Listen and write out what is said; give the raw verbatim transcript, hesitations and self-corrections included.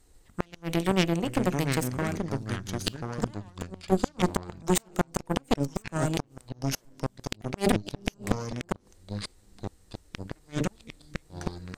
మళ్ళీ మిడిల్లో నీడిల్ని కిందకి తెచ్చేసుకోవాలి.